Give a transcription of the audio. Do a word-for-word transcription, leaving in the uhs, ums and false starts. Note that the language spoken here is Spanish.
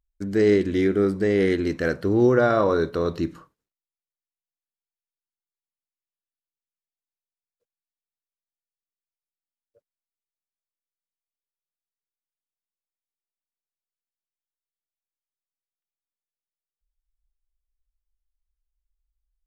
de libros de literatura o de todo tipo.